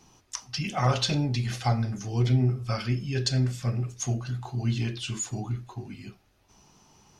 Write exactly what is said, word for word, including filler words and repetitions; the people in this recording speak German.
Die Arten, die gefangen wurden, variierten von Vogelkoje zu Vogelkoje.